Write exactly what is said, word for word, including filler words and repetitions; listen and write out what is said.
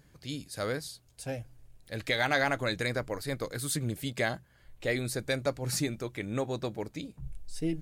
ti, ¿sabes? Sí. El que gana, gana con el treinta por ciento. Eso significa que hay un setenta por ciento que no votó por ti. Sí,